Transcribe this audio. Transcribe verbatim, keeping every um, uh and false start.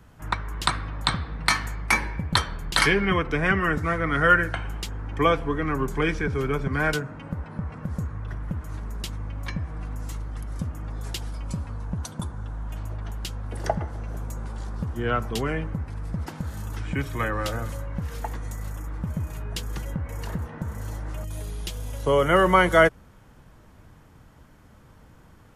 Hitting it with the hammer, it's not gonna hurt it. Plus, we're gonna replace it, so it doesn't matter. Get out the way. It should slide right out. So never mind, guys.